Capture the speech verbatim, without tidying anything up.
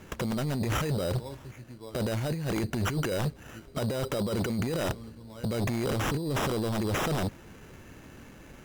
kemenangan di Khaybar. Pada hari-hari itu juga ada kabar gembira bagi Rasulullah shallallahu alaihi wasallam